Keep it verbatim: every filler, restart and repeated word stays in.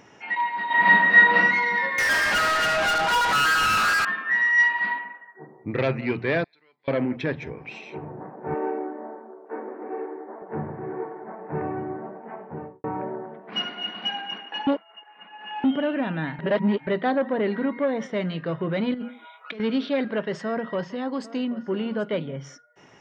Radioteatro para muchachos. Un programa interpretado por el grupo escénico juvenil que dirige el profesor José Agustín Pulido Telles.